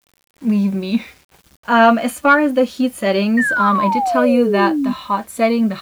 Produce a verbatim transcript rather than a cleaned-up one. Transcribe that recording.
leave me. Um, as far as the heat settings, um, I did tell you that the hot setting, the